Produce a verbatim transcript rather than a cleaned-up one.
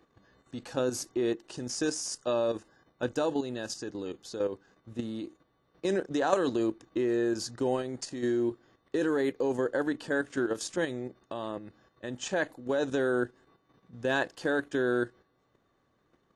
because it consists of a doubly nested loop. So the inner, the outer loop is going to iterate over every character of string um, and check whether that character